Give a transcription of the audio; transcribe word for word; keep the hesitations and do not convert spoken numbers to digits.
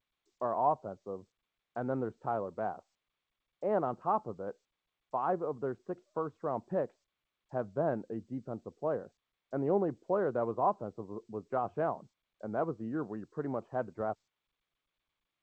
are offensive, and then there's Tyler Bass. And on top of it, five of their six first-round picks have been a defensive player. And the only player that was offensive was Josh Allen. And that was the year where you pretty much had to draft.